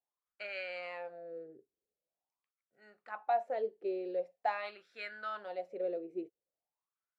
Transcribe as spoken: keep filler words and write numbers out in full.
eh, capaz al que lo está eligiendo no le sirve lo que hiciste.